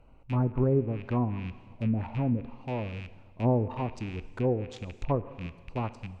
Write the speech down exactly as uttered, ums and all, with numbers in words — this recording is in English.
My brave are gone, and the helmet hard, all haughty with gold, shall part me, plotting.